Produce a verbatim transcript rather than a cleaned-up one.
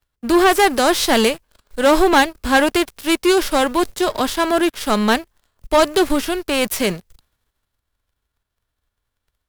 দু হাজার দশ সালে রহমান ভারতের তৃতীয় সর্বোচ্চ অসামরিক সম্মান পদ্মভূষণ পেয়েছেন।